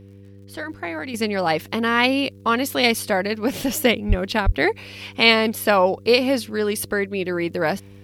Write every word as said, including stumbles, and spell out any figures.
certain priorities in your life. And I honestly, I started with the saying no chapter. And so it has really spurred me to read the rest.